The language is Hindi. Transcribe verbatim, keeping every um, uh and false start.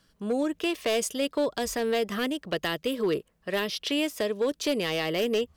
मूर के फैसले को असंवैधानिक बताते हुए राष्ट्रीय सर्वोच्च न्यायालय ने